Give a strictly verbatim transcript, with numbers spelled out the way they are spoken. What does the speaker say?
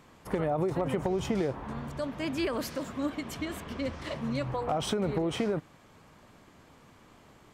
А вы их вообще получили? В том-то и дело, что диски не получили. А шины получили?